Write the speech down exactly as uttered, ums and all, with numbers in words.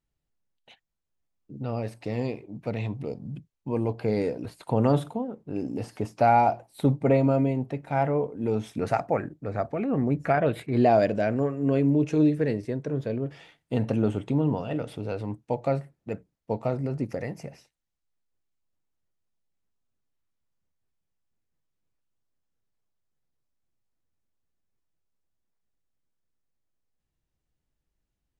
No, es que, por ejemplo, por lo que los conozco, eh, es que está supremamente caro los, los Apple. Los Apple son muy caros y la verdad no, no hay mucha diferencia entre un celular, entre los últimos modelos. O sea, son pocas, de pocas las diferencias.